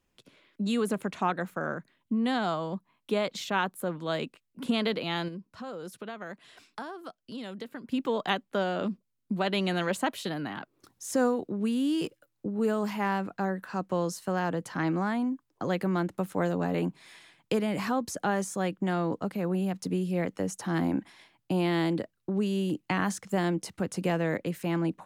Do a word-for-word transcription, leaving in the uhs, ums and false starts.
you as a photographer know, get shots of like candid and posed, whatever, of, you know, different people at the wedding and the reception and that. So we will have our couples fill out a timeline like a month before the wedding. And it helps us like know, okay, we have to be here at this time. And we ask them to put together a family